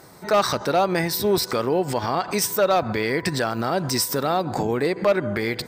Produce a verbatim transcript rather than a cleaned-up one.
का खतरा महसूस करो, वहाँ इस तरह बैठ जाना जिस तरह घोड़े पर बैठ